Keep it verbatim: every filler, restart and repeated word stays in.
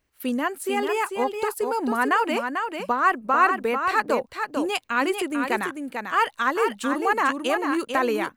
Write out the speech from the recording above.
Financial ᱨᱮᱭᱟᱜ ᱚᱠᱛᱚ ᱥᱤᱢᱟᱹ ᱢᱟᱱᱟᱣ ᱨᱮ ᱵᱟᱨ ᱵᱟᱨ ᱵᱮᱨᱛᱷᱟᱜ ᱫᱚ ᱤᱧᱮ ᱟᱹᱲᱤᱥ ᱤᱫᱤᱧ ᱠᱟᱱᱟ ᱟᱨ ᱟᱞᱮ ᱡᱩᱨᱢᱟᱱᱟ ᱮᱢ ᱦᱩᱭᱩᱜ ᱛᱟᱞᱮᱭᱟ ᱾